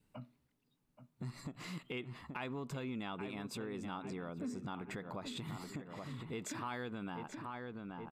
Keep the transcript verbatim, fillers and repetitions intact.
It. I will tell you now. The answer is not zero. This is not a trick question. It's higher than that. It's higher than that.